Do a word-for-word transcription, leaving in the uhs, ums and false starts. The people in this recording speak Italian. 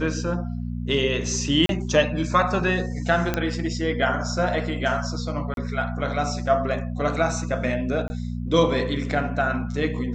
E sì, cioè il fatto del cambio tra i A C/D C e i Guns è che i Guns sono quel cla- quella classica, bla- quella classica band dove il cantante, quindi